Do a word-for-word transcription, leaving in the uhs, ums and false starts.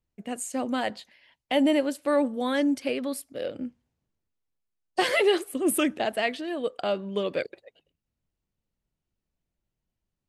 That's so much. And then it was for one tablespoon. I just was like, that's actually a, li- a little bit ridiculous.